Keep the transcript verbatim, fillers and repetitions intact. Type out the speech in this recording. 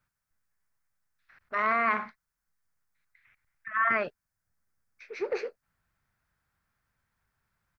Ba, hai.